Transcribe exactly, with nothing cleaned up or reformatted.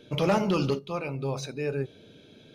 Rotolando il dottore andò a sedere